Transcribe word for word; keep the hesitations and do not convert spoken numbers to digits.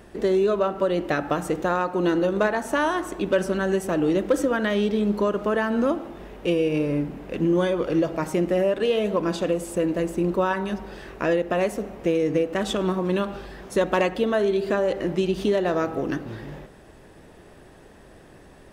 Te digo, van por etapas. Se está vacunando embarazadas y personal de salud. Y después se van a ir incorporando eh, nuevo, los pacientes de riesgo, mayores de sesenta y cinco años. A ver, para eso te detallo más o menos, o sea, para quién va dirigida, dirigida la vacuna.